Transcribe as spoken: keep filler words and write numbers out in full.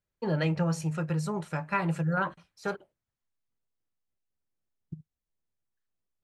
né? Então, assim, foi presunto, foi a carne, foi lá.